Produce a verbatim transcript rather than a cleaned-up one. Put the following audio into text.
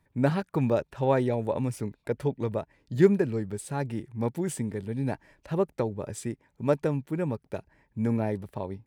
ꯅꯍꯥꯛꯀꯨꯝꯕ ꯊꯋꯥꯏ ꯌꯥꯎꯕ ꯑꯃꯁꯨꯡ ꯀꯠꯊꯣꯛꯂꯕ ꯌꯨꯝꯗ ꯂꯣꯏꯕ ꯁꯥꯒꯤ ꯃꯄꯨꯁꯤꯡꯒ ꯂꯣꯏꯅꯅ ꯊꯕꯛ ꯇꯧꯕ ꯑꯁꯤ ꯃꯇꯝ ꯄꯨꯝꯅꯃꯛꯇ ꯅꯨꯡꯉꯥꯏꯕ ꯐꯥꯎꯏ꯫